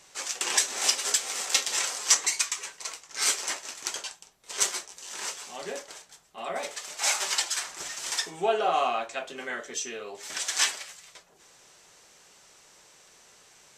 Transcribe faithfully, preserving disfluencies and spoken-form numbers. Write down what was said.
All good? All right. Voila, Captain America shield.